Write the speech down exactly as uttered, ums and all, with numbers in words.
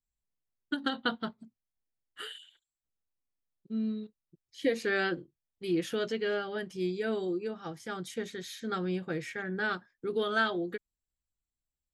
嗯，确实，你说这个问题又又好像确实是那么一回事儿。那如果那五个。